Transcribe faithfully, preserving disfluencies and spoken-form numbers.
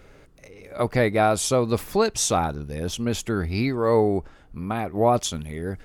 Okay, guys, so the flip side of this, Mister Hero Matt Watson here,